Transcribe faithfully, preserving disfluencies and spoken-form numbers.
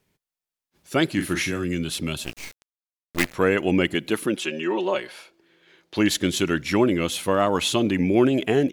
Thank you for sharing in this message. We pray it will make a difference in your life. Please consider joining us for our Sunday morning and